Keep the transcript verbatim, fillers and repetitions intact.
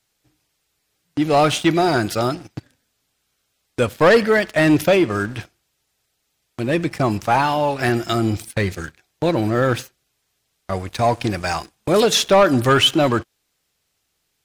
You've lost your mind, son. The fragrant and favored, when they become foul and unfavored, what on earth are we talking about? Well, let's start in verse number